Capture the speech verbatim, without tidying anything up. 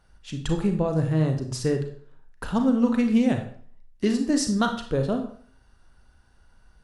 She took him by the hand and said, "Come and look in here. Isn't this much better?"